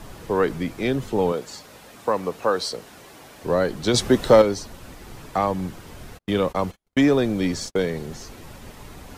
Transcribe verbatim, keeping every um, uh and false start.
separate the influence from the person, right? Just because I'm, you know, I'm feeling these things